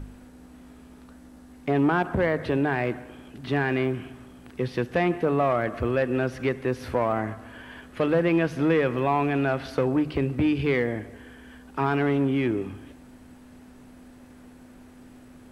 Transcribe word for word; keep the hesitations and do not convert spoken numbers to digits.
And my prayer tonight, Johnny, is to thank the Lord for letting us get this far, for letting us live long enough so we can be here honoring you